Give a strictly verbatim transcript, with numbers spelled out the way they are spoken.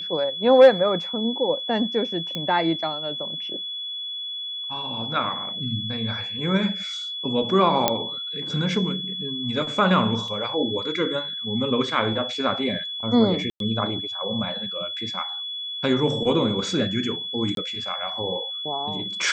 说，因为我也没有称过，但就是挺大一张的。总之，哦，那嗯，那应该还是因为我不知道，呃可能是不是呃你的饭量如何？然后我的这边，我们楼下有一家披萨店，他说也是嗯，用意大利披萨，我买的那个披萨，他有时候活动有四点九九欧一个披萨，然后哇哦，